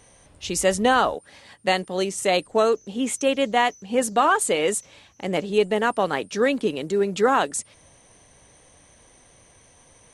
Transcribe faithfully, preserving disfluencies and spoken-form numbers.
She says no. Then police say, quote, he stated that his boss is, and that he had been up all night drinking and doing drugs.